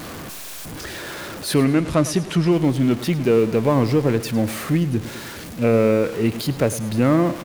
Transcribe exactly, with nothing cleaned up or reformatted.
Sur le même principe, toujours dans une optique d'avoir un jeu relativement fluide euh, et qui passe bien,